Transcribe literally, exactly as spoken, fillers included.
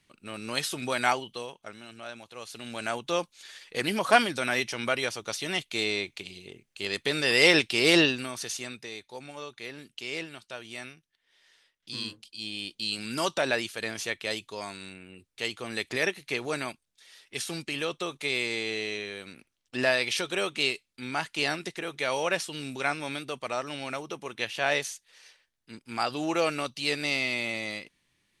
no, no es un buen auto, al menos no ha demostrado ser un buen auto. El mismo Hamilton ha dicho en varias ocasiones que, que, que depende de él, que él no se siente cómodo, que él, que él no está bien. Y, Mm. y- y nota la diferencia que hay con, que hay con Leclerc, que bueno, es un piloto que la, yo creo que más que antes, creo que ahora es un gran momento para darle un buen auto porque allá es m- maduro, no tiene